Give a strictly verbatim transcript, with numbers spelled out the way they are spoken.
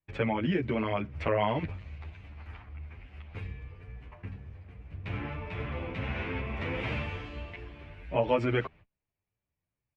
احتمالی دونالد ترامپ آغاز به